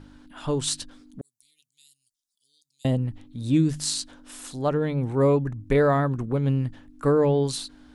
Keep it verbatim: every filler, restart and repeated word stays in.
host men, youths, fluttering robed, bare-armed women, girls,